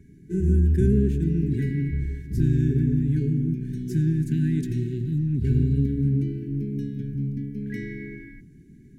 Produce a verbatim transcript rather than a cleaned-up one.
歌声扬，自由自在徜徉。